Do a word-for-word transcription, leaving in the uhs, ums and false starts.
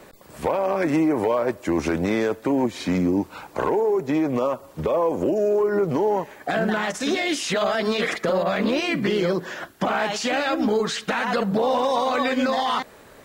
Воевать уже нету сил, Родина довольна. Нас еще никто не бил, почему ж так больно?